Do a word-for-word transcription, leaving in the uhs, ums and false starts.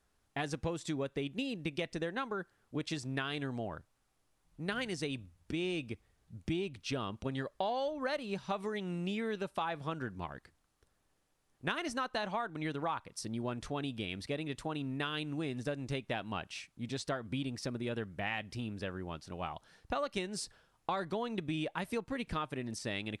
as opposed to what they need to get to their number, which is nine or more. Nine is a big, big jump when you're already hovering near the five hundred mark. Nine is not that hard when you're the Rockets and you won twenty games. Getting to twenty-nine wins doesn't take that much. You just start beating some of the other bad teams every once in a while. Pelicans are going to be, I feel pretty confident in saying, in a